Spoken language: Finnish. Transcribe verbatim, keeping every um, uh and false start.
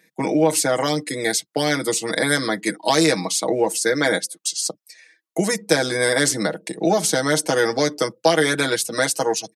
kun U F C-rankingeissa painotus on enemmänkin aiemmassa U F C-menestyksessä. Kuvitteellinen esimerkki. U F C-mestari on voittanut pari edellistä mestaruusottelua